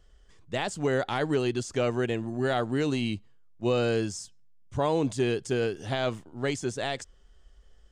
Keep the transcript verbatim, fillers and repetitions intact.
That's where I really discovered and where I really was prone to to have racist acts.